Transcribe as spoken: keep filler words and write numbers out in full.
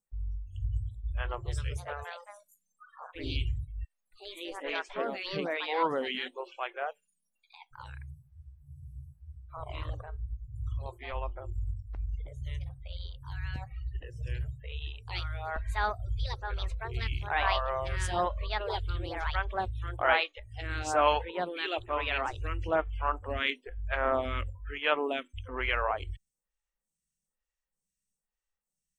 And obviously, the variables like that. Copy all of them. Copy all of them. Right. So V level means front left, right. So rear left, rear right. Front left, front right. So rear left, rear right. Front left, front right. Uh, rear left, rear right.